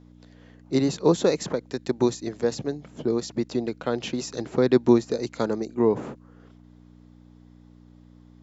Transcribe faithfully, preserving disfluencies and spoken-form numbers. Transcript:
It is also expected to boost investment flows between the countries and further boost their economic growth.